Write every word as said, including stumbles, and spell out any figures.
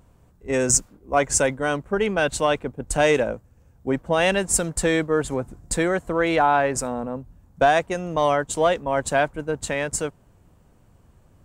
is, like I say, grown pretty much like a potato. We planted some tubers with two or three eyes on them back in March, late March, after the chance of